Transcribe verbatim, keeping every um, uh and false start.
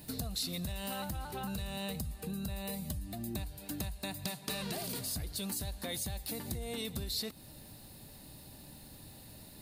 ต้องเชียนายนายนายใส่จงสักไก่สักแค่เตยเบอร์